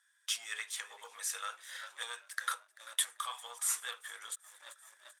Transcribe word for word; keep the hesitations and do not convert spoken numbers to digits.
ciğeri, kebabı mesela. Evet, Türk kahvaltısı da yapıyoruz.